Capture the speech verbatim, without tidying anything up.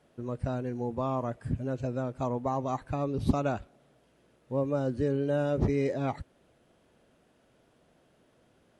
المكان المبارك نتذاكر بعض أحكام الصلاة، وما زلنا في أحكام